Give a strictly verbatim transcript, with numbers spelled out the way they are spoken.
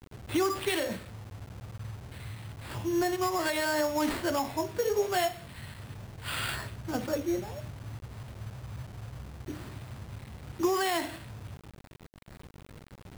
気をつける。こんなにママが嫌な思いしたの本当にごめん。情けない。ごめん。